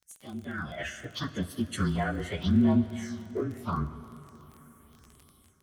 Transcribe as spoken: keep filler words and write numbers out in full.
Skandal erschütterte die Trojanische England und von